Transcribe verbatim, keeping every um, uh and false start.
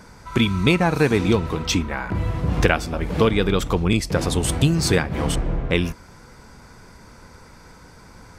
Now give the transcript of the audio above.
Primera rebelión con China. Tras la victoria de los comunistas a sus quince años, el